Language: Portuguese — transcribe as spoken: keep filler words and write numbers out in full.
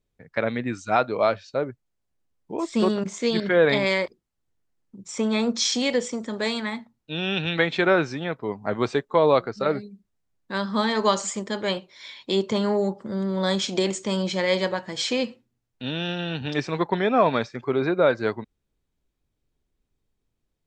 é, caramelizado, eu acho, sabe? Pô, Sim, totalmente sim. diferente. É, sim, é em tira, assim, também, né? Uhum, bem tirazinha, pô. Aí você que coloca, sabe? Hum. Aham, eu gosto assim também. E tem o, um lanche deles, tem geleia de abacaxi. Uhum, esse eu nunca comi não, mas tem curiosidade. Já comi.